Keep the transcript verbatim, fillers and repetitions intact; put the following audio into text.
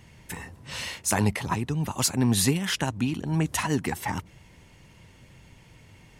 Seine Kleidung war aus einem sehr stabilen Metall gefärbt.